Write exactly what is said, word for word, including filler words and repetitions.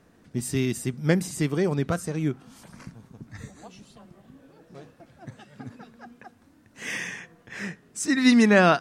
Mais c'est, c'est, même si c'est vrai, on n'est pas sérieux. Sylvie Mineur,